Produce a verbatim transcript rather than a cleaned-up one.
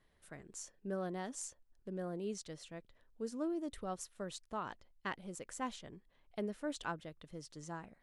France. Milaness, the Milanese district, was Louis the Twelfth's first thought at his accession and the first object of his desire.